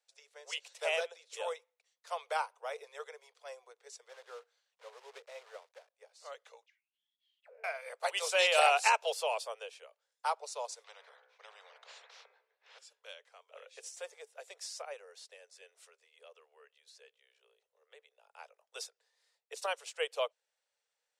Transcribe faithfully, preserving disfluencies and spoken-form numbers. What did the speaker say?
defense Week that ten, let Detroit yeah. come back, right? And they're going to be playing with piss and vinegar. You know, we're a little bit angry off that. Yes. All right, Coach. Uh, we say uh, applesauce on this show. Applesauce and vinegar, whatever you want to call it. That's a bad combination. It's, I think it's, I think cider stands in for the other word you said usually, or maybe not. I don't know. Listen, it's time for Straight Talk.